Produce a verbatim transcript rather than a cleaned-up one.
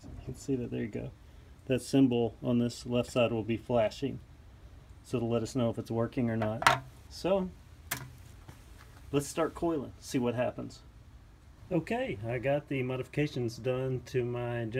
You can see that, there you go. That symbol on this left side will be flashing, so to let us know if it's working or not. So let's start coiling, see what happens. Okay, I got the modifications done to my